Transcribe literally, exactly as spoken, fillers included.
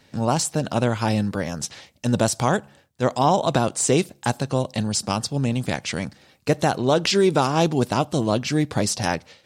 less than other high-end brands. And the best part? They're all about safe, ethical, and responsible manufacturing. Get that luxury vibe without the luxury price tag.